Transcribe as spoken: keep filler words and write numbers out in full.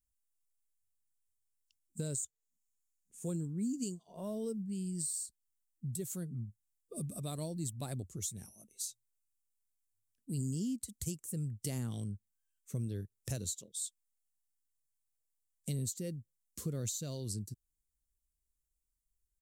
Thus, when reading all of these different, about all these Bible personalities, we need to take them down from their pedestals and instead put ourselves into